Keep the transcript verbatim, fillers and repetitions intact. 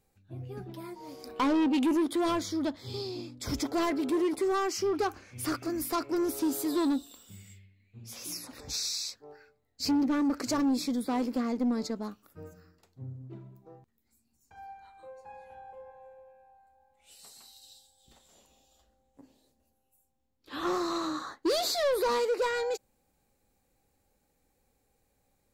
Yok yok gelmedi. Ay bir gürültü var şurada. Çocuklar bir gürültü var şurada. Saklanın saklanın, sessiz olun. Sessiz olun. Şşş. Şimdi ben bakacağım yeşil uzaylı geldi mi acaba? Yeşil uzaylı gelmiş.